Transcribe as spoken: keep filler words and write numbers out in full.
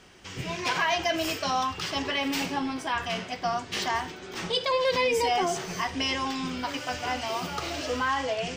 Kakain kami nito. Siyempre, may naghamon sa akin. Ito, siya. Itong noodles na to. At merong nakipag, ano, sumali.